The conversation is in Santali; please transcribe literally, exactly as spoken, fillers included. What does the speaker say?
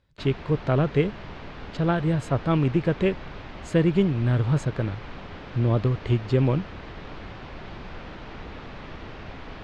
ᱪᱮᱠ ᱠᱚ ᱛᱟᱞᱟᱛᱮ ᱪᱟᱞᱟᱜ ᱨᱮᱭᱟᱜ ᱥᱟᱛᱟᱢ ᱤᱫᱤ ᱠᱟᱛᱮᱫ ᱥᱟᱹᱨᱤᱜᱮᱧ ᱱᱟᱨᱵᱷᱟᱥ ᱟᱠᱟᱱᱟ ᱾ ᱱᱚᱶᱟ ᱫᱚ ᱴᱷᱤᱠ ᱡᱮᱢᱚᱱ